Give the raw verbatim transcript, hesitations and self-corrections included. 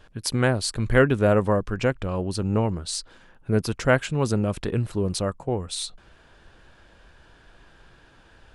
Its mass compared to that of our projectile was enormous, and its attraction was enough to influence our course.